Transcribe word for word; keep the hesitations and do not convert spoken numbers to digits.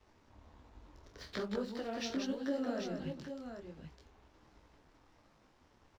с тобой страшно разговаривать.